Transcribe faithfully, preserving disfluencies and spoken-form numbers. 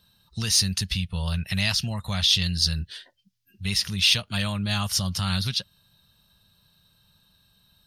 listen to people and, and ask more questions and basically shut my own mouth sometimes, which